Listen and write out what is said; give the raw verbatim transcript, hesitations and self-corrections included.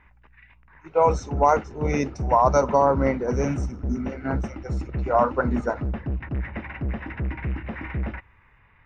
It also works with other government agencies in enhancing the city urban design.